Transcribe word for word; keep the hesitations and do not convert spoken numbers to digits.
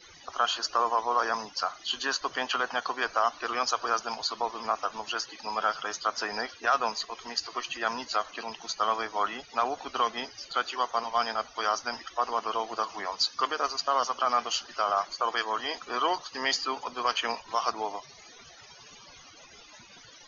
na trasie Stalowa Wola-Jamnica. trzydziestopięcioletnia kobieta, kierująca pojazdem osobowym na tarnobrzeskich numerach rejestracyjnych, jadąc od miejscowości Jamnica w kierunku Stalowej Woli, na łuku drogi straciła panowanie nad pojazdem i wpadła do rowu dachując. Kobieta została zabrana do szpitala w Stalowej Woli. Ruch w tym miejscu odbywa się wahadłowo.